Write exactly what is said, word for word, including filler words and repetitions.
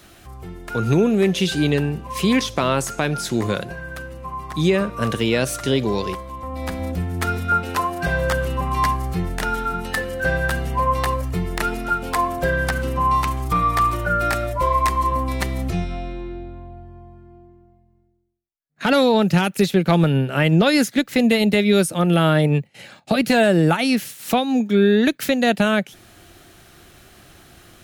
Und nun wünsche ich Ihnen viel Spaß beim Zuhören. Ihr Andreas Gregori. Hallo und herzlich willkommen. Ein neues Glückfinder-Interview ist online. Heute live vom Glückfindertag.